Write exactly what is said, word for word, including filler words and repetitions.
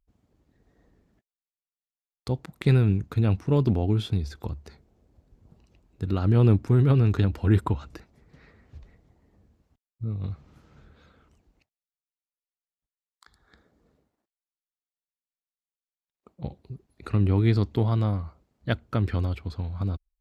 떡볶이는 그냥 풀어도 먹을 수는 있을 것 같아. 근데 라면은 불면은 그냥 버릴 것 같아. 어, 어, 그럼 여기서 또 하나 약간 변화 줘서 하나